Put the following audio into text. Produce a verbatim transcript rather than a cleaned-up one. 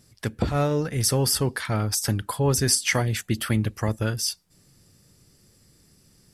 The pearl is also cursed and causes strife between the brothers.